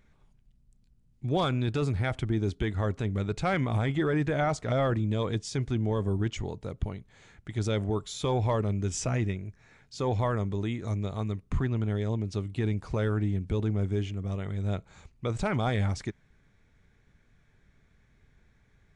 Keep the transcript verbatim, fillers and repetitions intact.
one, it doesn't have to be this big hard thing. By the time I get ready to ask, I already know it's simply more of a ritual at that point, because I've worked so hard on deciding, so hard on belief on the on the preliminary elements of getting clarity and building my vision about it and that. By the time I ask it,